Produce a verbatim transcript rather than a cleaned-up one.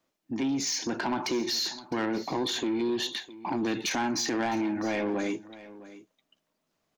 These locomotives were also used on the Trans-Iranian Railway.